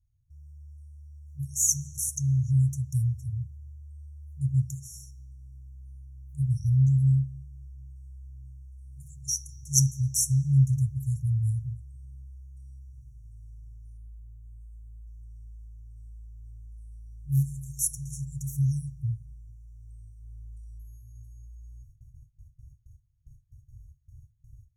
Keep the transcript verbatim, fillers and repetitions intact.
Wir suchsten hier Gedanken über dich, über andere, über bestimmte Situationen, die dir begegnen werden. Wie wirst du dich heute verhalten?